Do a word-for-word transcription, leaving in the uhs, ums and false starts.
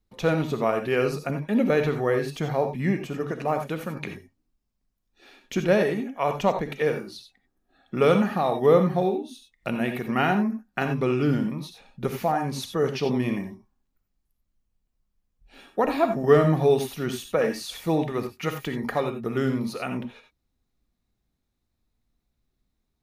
alternative ideas and innovative ways to help you to look at life differently. Today, our topic is learn how wormholes, a naked man, and balloons define spiritual meaning. What have wormholes through space filled with drifting colored balloons and